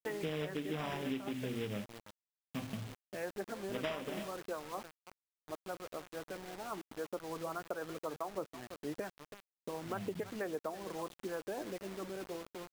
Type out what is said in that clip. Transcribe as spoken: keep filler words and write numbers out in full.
ऐसे ना मेरे कई बार क्या हुआ, मतलब अब जैसे मैं ना जैसे रोजाना ट्रेवल करता हूँ बस में, ठीक है, तो मैं टिकट ले लेता हूँ रोज की वैसे, लेकिन जो मेरे दोस्त